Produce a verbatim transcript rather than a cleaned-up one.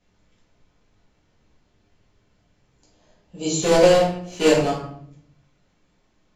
веселая ферма